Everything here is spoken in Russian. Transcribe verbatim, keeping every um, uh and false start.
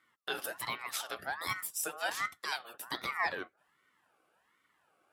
Это требующий документ содержит память.